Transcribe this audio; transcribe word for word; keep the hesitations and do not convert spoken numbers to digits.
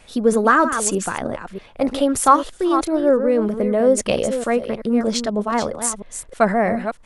He was allowed to see Violet, and came softly into her room with a nosegay of fragrant English double violets. For her,